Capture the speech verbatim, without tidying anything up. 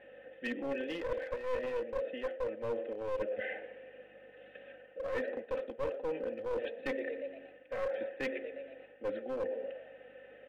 بيقول لي الحياة هي المسيح والموت هو ربح. وعايزكم تاخدوا بالكم ان هو في السجن، قاعد في السجن مسجون،